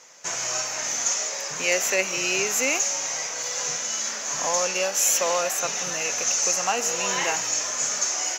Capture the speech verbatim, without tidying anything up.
E essa é Rise. Olha só essa boneca, que coisa mais linda.